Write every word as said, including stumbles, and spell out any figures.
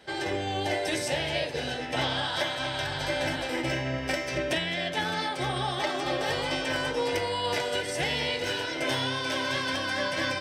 to say goodbye. Bel amour, say goodbye.